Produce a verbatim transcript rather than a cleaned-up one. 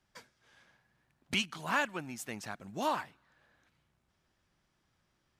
Be glad when these things happen. Why?